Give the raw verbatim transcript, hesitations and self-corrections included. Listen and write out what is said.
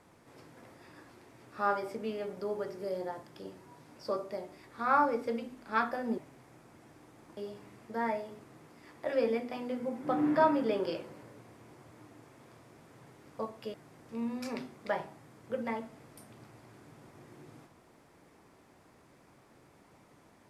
हाँ वैसे भी अब दो बज गए रात के, सोते हैं। हाँ वैसे भी हाँ कल मिल बाय। और वैलेंटाइन डे को पक्का मिलेंगे। Okay bye, good night.